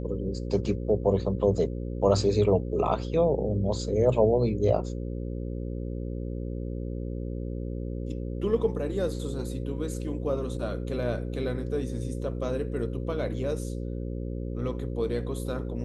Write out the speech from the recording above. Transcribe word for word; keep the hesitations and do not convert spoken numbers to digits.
por este tipo, por ejemplo, de, por así decirlo, plagio o no sé, robo de ideas. ¿Y tú lo comprarías? O sea, si tú ves que un cuadro, o sea, que la, que la neta dices sí está padre, pero tú pagarías lo que podría costar como